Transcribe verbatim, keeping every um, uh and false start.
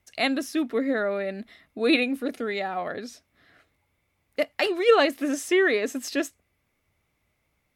and a superheroine waiting for three hours. I realize this is serious, it's just...